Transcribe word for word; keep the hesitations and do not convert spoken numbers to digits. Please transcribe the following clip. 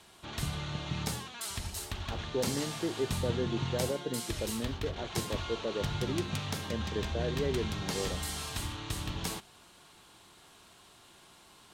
Actualmente está dedicada principalmente a su faceta de actriz, empresaria y animadora.